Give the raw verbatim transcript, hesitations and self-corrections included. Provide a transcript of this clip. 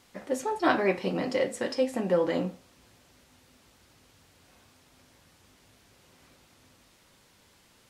This one's not very pigmented, so it takes some building.